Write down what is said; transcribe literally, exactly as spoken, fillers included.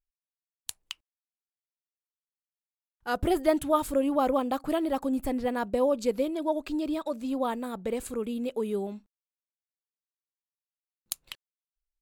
President wa bururi wa Rwanda kwiranira kunyitanira na mbeu njethi niguo gukinyeria uthii wa na mbere bururi-ini uyu.